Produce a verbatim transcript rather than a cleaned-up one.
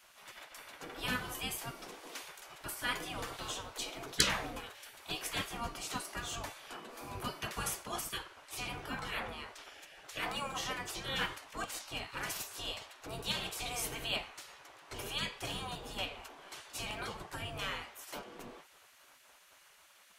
Я вот здесь вот посадила тоже вот черенки у меня. И, кстати, вот еще скажу, вот такой способ черенкования, они уже начинают почки расти недели через две, две-три недели. Черенок укореняется.